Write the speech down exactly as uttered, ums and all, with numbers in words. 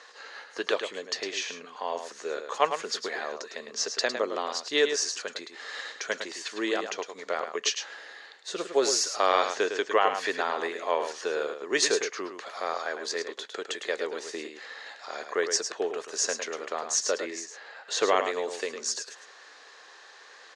the documentation of the conference we held in September last year. This is twenty twenty-three I'm talking about, which sort of was uh, the, the grand finale of the research group uh, I was able to put together with the uh, great support of the Center of Advanced Studies surrounding all things